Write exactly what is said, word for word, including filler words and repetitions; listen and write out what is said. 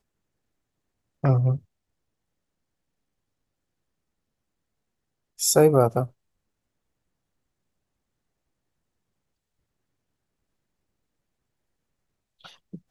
हाँ हाँ। सही बात है।